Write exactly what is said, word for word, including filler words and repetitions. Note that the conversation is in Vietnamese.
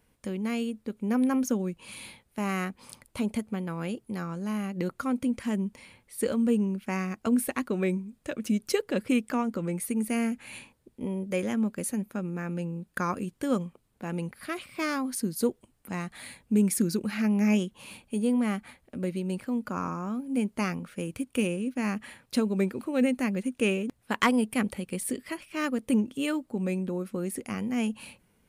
tới nay được năm năm rồi. Và thành thật mà nói, nó là đứa con tinh thần giữa mình và ông xã của mình, thậm chí trước cả khi con của mình sinh ra. Đấy là một cái sản phẩm mà mình có ý tưởng và mình khát khao sử dụng và mình sử dụng hàng ngày. Thế nhưng mà bởi vì mình không có nền tảng về thiết kế và chồng của mình cũng không có nền tảng về thiết kế, và anh ấy cảm thấy cái sự khát khao, cái tình yêu của mình đối với dự án này